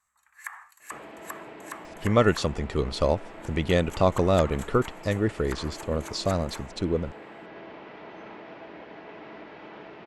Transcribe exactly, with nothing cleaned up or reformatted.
He muttered something to himself, and began to talk aloud in curt, angry phrases thrown at the silence of the two women.